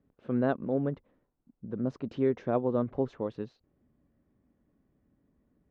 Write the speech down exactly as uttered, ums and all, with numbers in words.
From that moment, the musketeer travelled on post horses.